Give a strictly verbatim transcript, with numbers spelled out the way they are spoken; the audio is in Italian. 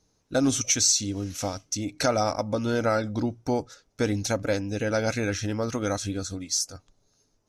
L'anno successivo, infatti, Calà abbandonerà il gruppo per intraprendere la carriera cinematografica solista.